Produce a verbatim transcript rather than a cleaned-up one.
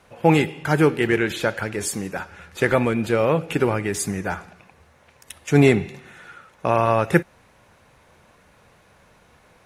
홍익 가족 예배를 시작하겠습니다. 제가 먼저 기도하겠습니다. 주님, 어,